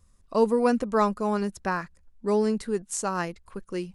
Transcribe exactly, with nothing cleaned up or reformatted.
Over went the bronco on its back, rolling to its side quickly.